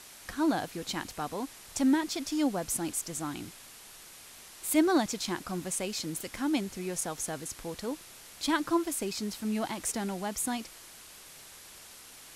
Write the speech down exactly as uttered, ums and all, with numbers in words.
color of your chat bubble to match it to your website's design. Similar to chat conversations that come in through your self-service portal, chat conversations from your external website